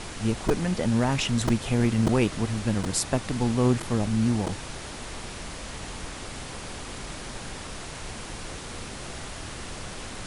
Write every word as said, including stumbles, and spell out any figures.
The equipment and rations we carried in weight would have been a respectable load for a mule.